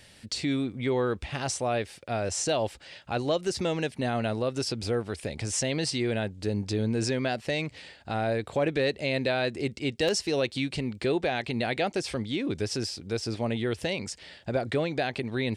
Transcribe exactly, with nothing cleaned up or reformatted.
to your past life uh, self. I love this moment of now, and I love this observer thing, because same as you, and I've been doing the zoom out thing uh, quite a bit, and uh, it it does feel like you can go back, and I got this from you. This is this is one of your things about going back and rein,